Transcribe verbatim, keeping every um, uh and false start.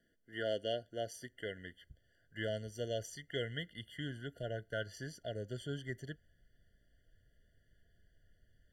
Rüyada lastik görmek. Rüyanızda lastik görmek iki yüzlü, karaktersiz, arada söz getirip